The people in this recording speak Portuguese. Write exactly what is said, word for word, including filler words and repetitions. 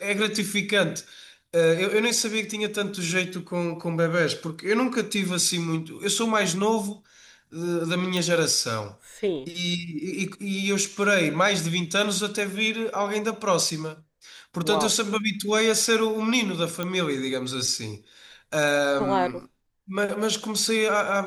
é gratificante. Eh, eu, eu nem sabia que tinha tanto jeito com, com bebés, porque eu nunca tive assim muito. Eu sou o mais novo, eh, da minha geração. Sim. E, e, e eu esperei mais de vinte anos até vir alguém da próxima. Portanto, eu Uau. sempre me habituei a ser o o menino da família, digamos assim. Claro. Ahm, ma- mas, comecei a,